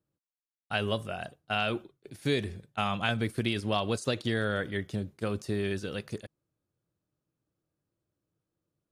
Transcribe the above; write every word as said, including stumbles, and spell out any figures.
I love that. Uh, food. Um, I'm a big foodie as well. What's like your your go to? Is it like